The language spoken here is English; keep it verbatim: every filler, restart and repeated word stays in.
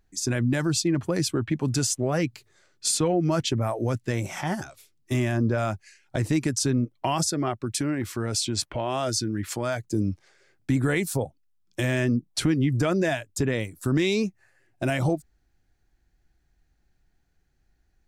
And I've never seen a place where people dislike so much about what they have. And uh, I think it's an awesome opportunity for us to just pause and reflect and be grateful. And Twin, you've done that today for me. And I hope